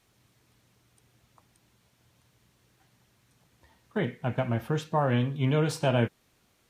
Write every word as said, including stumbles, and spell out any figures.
Great, I've got my first bar in. You notice that I've